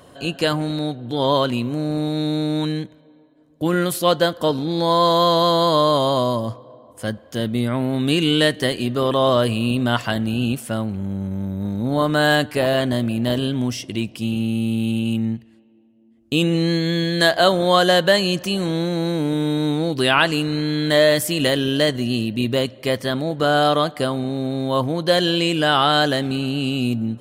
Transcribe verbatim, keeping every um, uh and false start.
أولئك هم الظالمون قل صدق الله فاتبعوا ملة إبراهيم حنيفا وما كان من المشركين إن أول بيت وضع للناس للذي ببكة مباركا وهدى للعالمين